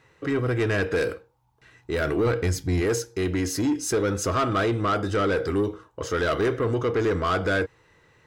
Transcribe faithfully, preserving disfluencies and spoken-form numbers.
පියවරගෙන ඇත. ඒ අනුව S B S, A B C, seven සහ නයින් මාධ්‍ය ජාල ඇතුළු ඔස්ට්‍රේලියාවේ ප්‍රමුඛ පෙළේ මාධ්‍ය